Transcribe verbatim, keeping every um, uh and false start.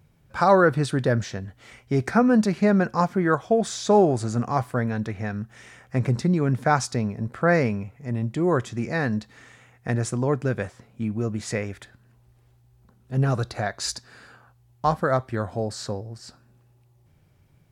power of his redemption. Yea, come unto him and offer your whole souls as an offering unto him, and continue in fasting and praying, and endure to the end. And as the Lord liveth, ye will be saved. And now the text. Offer up your whole souls.